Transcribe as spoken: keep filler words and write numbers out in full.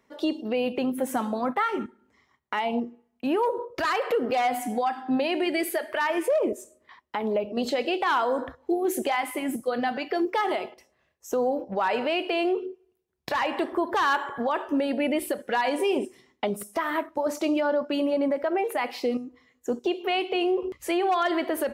keep waiting for some more time. And you try to guess what maybe this surprise is. And let me check it out whose guess is gonna become correct. So why waiting? Try to cook up what maybe this surprise is and start posting your opinion in the comment section. So keep waiting. See you all with a surprise.